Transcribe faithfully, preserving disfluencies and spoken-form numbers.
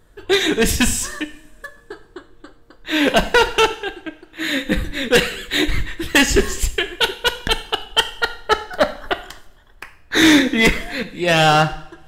This is... This is... yeah. Yeah.